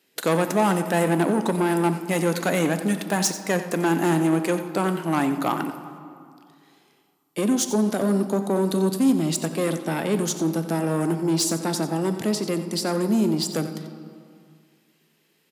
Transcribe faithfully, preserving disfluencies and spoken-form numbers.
jotka ovat vaalipäivänä ulkomailla ja jotka eivät nyt pääse käyttämään äänioikeuttaan lainkaan. Eduskunta on kokoontunut viimeistä kertaa Eduskuntataloon, missä tasavallan presidentti Sauli Niinistö